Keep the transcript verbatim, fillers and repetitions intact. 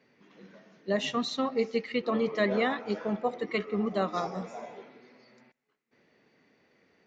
La chanson est écrite en italien et comporte quelques mots d'arabe.